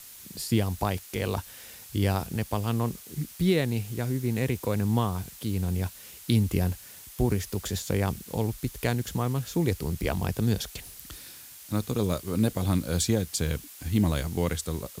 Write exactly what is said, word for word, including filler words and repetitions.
sian paikkeilla. Ja Nepalhan on pieni ja hyvin erikoinen maa Kiinan ja Intian puristuksessa ja ollut pitkään yksi maailman suljetuimpia maita myöskin. No todella, Nepalhan sijaitsee Himalajan vuoristolla